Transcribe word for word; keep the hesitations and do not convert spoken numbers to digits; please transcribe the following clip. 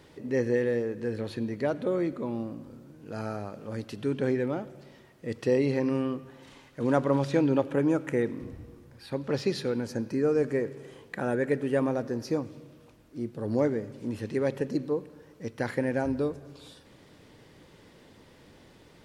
desde, desde los sindicatos y con la, los institutos y demás, estéis en, un, en una promoción de unos premios que son precisos en el sentido de que cada vez que tú llamas la atención y promueves iniciativas de este tipo, estás generando